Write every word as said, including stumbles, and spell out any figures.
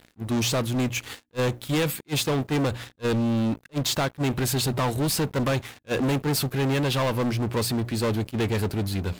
dos Estados Unidos, uh, Kiev. Este é um tema um, em destaque na imprensa estatal russa, também uh, na imprensa ucraniana. Já lá vamos no próximo episódio aqui da Guerra Traduzida.